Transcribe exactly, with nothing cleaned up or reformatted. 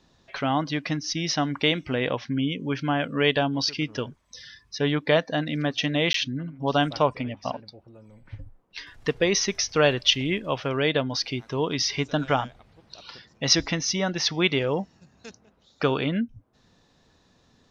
background you can see some gameplay of me with my Radar Mosquito, so you get an imagination what I'm talking about. The basic strategy of a Radar Mosquito is hit and run. As you can see on this video, go in,